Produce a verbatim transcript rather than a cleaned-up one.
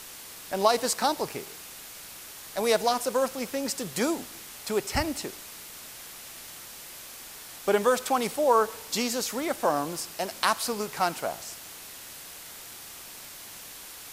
And life is complicated. And we have lots of earthly things to do, to attend to. But in verse twenty-four, Jesus reaffirms an absolute contrast.